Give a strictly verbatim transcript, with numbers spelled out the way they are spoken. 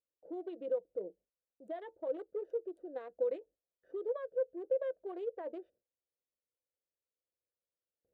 খুবই বিরক্ত যারা ফলপ্রসূ কিছু না করে শুধুমাত্র প্রতিবাদ করেই তাদের